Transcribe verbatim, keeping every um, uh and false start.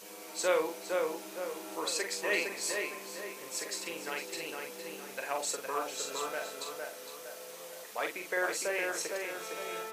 So, so, for six days, in sixteen nineteen, the House of Burgesses met. Might be fair to say in sixteen